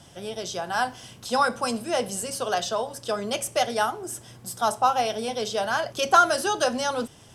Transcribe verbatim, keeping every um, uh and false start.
régional, qui ont un point de vue avisé sur la chose, qui ont une expérience du transport aérien régional, qui est en mesure de venir nous